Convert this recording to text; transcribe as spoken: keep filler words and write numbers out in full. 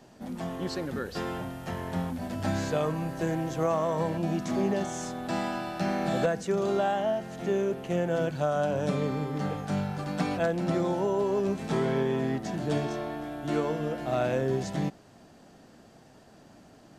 You sing the verse. Something's wrong between us that your laughter cannot hide, and you're afraid to let your eyes meet.